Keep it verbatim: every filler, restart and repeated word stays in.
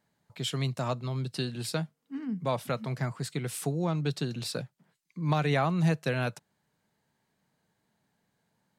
som inte hade någon betydelse. Mm. Bara för att de kanske skulle få en betydelse. Marianne hette den här